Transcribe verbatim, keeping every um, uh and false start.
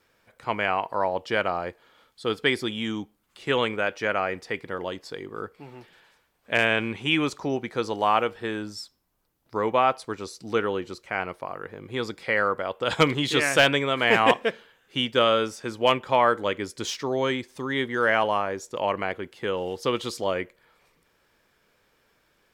come out are all Jedi. So it's basically you killing that Jedi and taking her lightsaber. Mm-hmm. And he was cool because a lot of his robots were just literally just cannon fodder him. He doesn't care about them. He's just yeah. sending them out. He does his one card like is destroy three of your allies to automatically kill. So it's just like